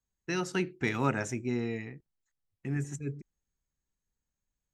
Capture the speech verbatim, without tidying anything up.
Teo soy peor, así que en ese sentido.